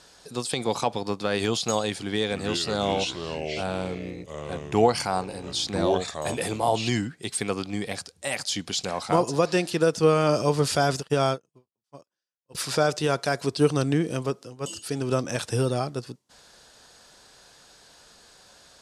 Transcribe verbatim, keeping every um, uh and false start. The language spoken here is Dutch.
Dat vind ik wel grappig, dat wij heel snel evalueren en heel snel, heel snel um, uh, doorgaan en snel. Doorgaan. En helemaal nu. Ik vind dat het nu echt, echt super snel gaat. Maar wat denk je dat we over vijftig jaar... Over vijftig jaar kijken we terug naar nu. En wat, wat vinden we dan echt heel raar? Dat we...